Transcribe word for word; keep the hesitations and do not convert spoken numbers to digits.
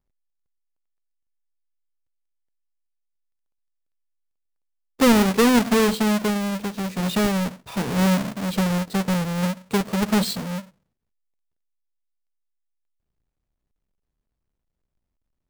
对，我觉得我可以先跟就是学校讨论一下这个就可不可行。